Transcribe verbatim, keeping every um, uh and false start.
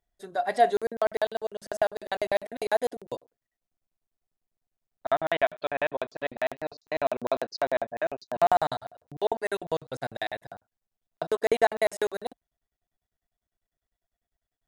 सुनता। अच्छा जुबिन नौटियाल ने वो नुसरत साहब के गाने गाए थे ना, याद है तुमको? हाँ हाँ याद तो है, बहुत सारे गाए थे उसने और बहुत अच्छा गाया था यार उसने। हाँ वो मेरे को बहुत पसंद आया था। अब तो कई गाने ऐसे हो गए ना